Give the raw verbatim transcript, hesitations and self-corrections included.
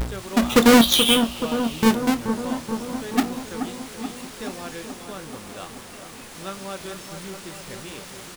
목적으로 지금 목적인 주택화를 확보하는 겁니다. 중앙화된 분류 시스템이